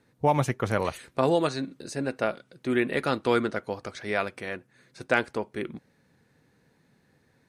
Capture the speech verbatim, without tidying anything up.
Huomasitko sellaista? Mä huomasin sen, että tyylin ekan toimintakohtauksen jälkeen se tanktoppi